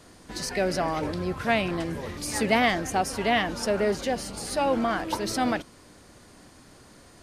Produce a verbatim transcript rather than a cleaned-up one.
It just goes on in Ukraine and Sudan, South Sudan. So there's just so much. There's so much.